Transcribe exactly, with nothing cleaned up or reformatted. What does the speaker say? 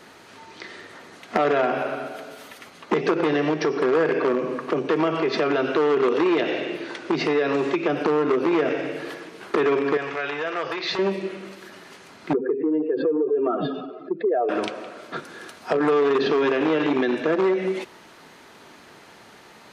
Ahora, esto tiene mucho que ver con, con temas que se hablan todos los días y se diagnostican todos los días, pero que en realidad nos dicen lo que tienen que hacer los demás. ¿De qué hablo? Hablo de soberanía alimentaria